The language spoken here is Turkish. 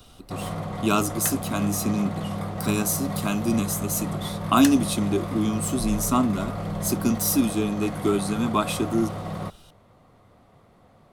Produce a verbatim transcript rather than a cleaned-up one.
Yazgısı kendisinindir. Kayası kendi nesnesidir. Aynı biçimde uyumsuz insan da sıkıntısı üzerinde gözleme başladığı